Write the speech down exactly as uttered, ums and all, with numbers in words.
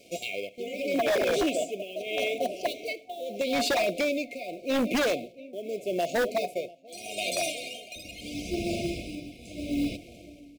来的，去死嘛呢？等一下给你看影片，我们怎么喝咖啡。来的。